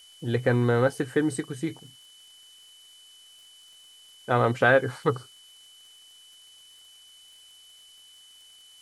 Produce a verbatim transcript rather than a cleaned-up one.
اللي كان ممثل فيلم سيكو سيكو. انا مش عارف.